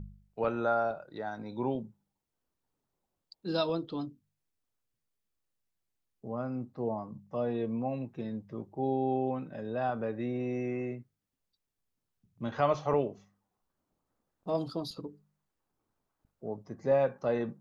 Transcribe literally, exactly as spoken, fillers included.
ولا يعني جروب؟ لا واحد تو واحد. واحد تو واحد. طيب ممكن تكون اللعبة دي من خمس حروف اه من خمس حروف. وبتتلعب. طيب